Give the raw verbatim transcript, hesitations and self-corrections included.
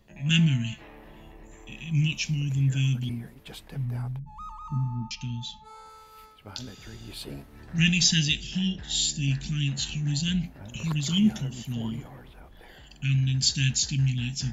memory, much more than verbal. He just stepped out. Does. It's behind that tree, you see. Rennie says it halts the client's horizon horizontal flow and instead stimulates a